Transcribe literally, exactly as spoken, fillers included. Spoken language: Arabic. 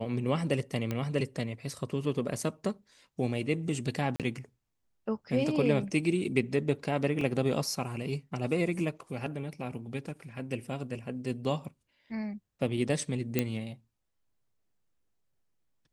من واحدة للتانية، من واحدة للتانية، بحيث خطوته تبقى ثابتة وما يدبش بكعب رجله. انت كل ما اوكي. بتجري بتدب بكعب رجلك، ده بيأثر على ايه، على باقي رجلك لحد ما يطلع ركبتك لحد الفخذ لحد الظهر، امم. فبيدشمل الدنيا يعني.